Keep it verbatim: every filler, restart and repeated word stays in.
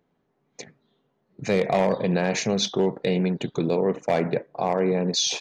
They are a nationalist group aiming to glorify the Aryanis